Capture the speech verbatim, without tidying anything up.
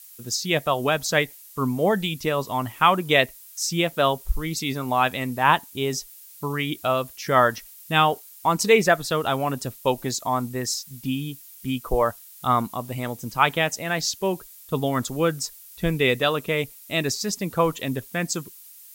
to the C F L website for more details on how to get C F L Preseason Live, and that is free of charge. Now, on today's episode, I wanted to focus on this D B Corps um, of the Hamilton Ticats, and I spoke to Lawrence Woods, Tunde Adeleke, and assistant coach and defensive